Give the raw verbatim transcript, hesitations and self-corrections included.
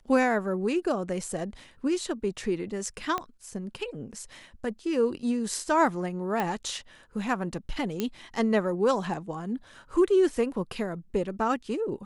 Wherever we go, they said, we shall be treated as counts and kings. But you, you starveling wretch, who haven't a penny and never will have one, who do you think will care a bit about you?